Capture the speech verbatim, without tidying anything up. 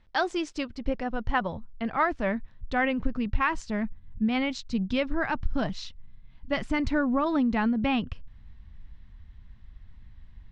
Elsie stooped to pick up a pebble, and Arthur, darting quickly past her, managed to give her a push that sent her rolling down the bank.